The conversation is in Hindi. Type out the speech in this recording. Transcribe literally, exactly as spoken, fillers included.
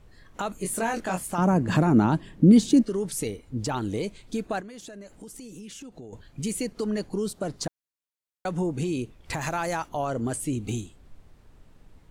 अब इस्राएल का सारा घराना निश्चित रूप से जान ले कि परमेश्वर ने उसी यीशु को जिसे तुमने क्रूस पर प्रभु भी ठहराया और मसीह भी।